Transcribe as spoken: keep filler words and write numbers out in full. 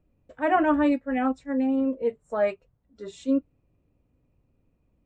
I don't know how you pronounce her name. It's like Deshinka.